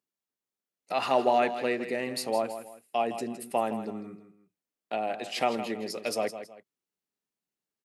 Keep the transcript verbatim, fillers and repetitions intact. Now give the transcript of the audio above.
how I play the game. So I I didn't find them uh, as challenging as as I